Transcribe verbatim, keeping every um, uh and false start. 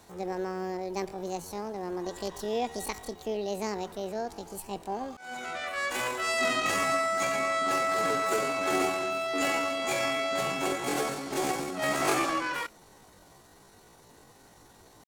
de moments d'improvisation, de moments d'écriture qui s'articulent les uns avec les autres et qui se répondent.